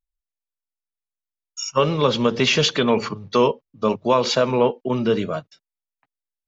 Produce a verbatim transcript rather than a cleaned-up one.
Són les mateixes que en el frontó, del qual sembla un derivat.